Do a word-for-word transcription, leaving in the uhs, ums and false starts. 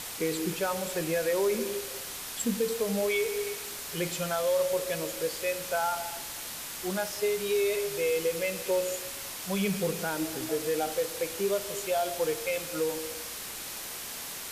que escuchamos el día de hoy es un texto muy leccionador porque nos presenta una serie de elementos muy importantes. Desde la perspectiva social, por ejemplo,